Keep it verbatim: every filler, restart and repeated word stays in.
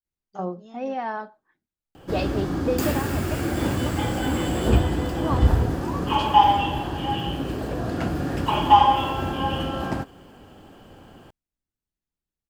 Ừ, Nghe thấy, được. ơ vậy thì đi cái đó là chắc cũng phải mất một tháng, đúng hông?